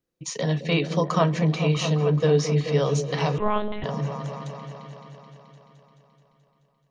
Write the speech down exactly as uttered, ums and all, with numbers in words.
in a fateful confrontation with those he feels have wronged him.